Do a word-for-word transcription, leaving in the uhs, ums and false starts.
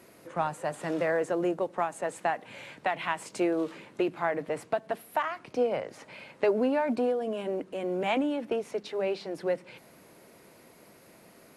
process, and there is a legal process that that has to be part of this. But the fact is that we are dealing in in many of these situations with